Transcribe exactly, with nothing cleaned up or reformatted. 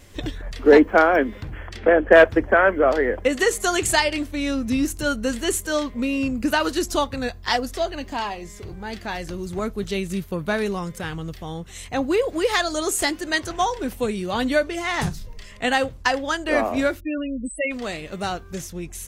Great times. Fantastic times out here. Is this still exciting for you? Do you still, does this still mean, because I was just talking to, I was talking to Kaiser, Mike Kaiser, who's worked with Jay-Z for a very long time on the phone, and we, we had a little sentimental moment for you on your behalf. And I, I wonder wow. if you're feeling the same way about this week's